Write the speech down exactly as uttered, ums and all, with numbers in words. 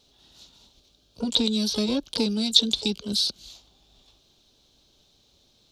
Утренняя зарядка Imagine Fitness.